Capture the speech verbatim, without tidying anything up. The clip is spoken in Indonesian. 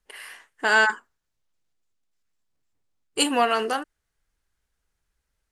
Ah, ih mau nonton